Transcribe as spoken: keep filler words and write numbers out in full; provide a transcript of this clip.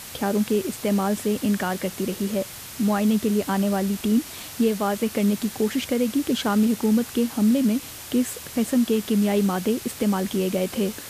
हथियारों के इस्तेमाल से इनकार करती रही है। मुआयने के लिए आने वाली टीम ये वाज़ेह करने की कोशिश करेगी कि शामी हुकूमत के हमले में किस किस्म के कीमियाई मादे इस्तेमाल किए गए थे।